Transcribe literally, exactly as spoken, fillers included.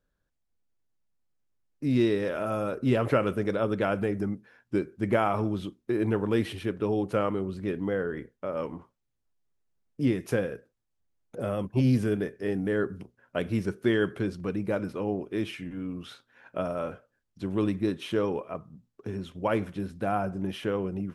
Yeah, uh, yeah. I'm trying to think of the other guy named him the the guy who was in the relationship the whole time and was getting married. Um, yeah, Ted. Um, he's in in there like he's a therapist, but he got his own issues. Uh, it's a really good show. Uh, his wife just died in the show, and he